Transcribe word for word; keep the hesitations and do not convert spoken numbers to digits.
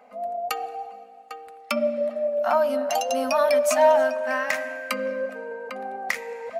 Oh, you make me wanna talk back.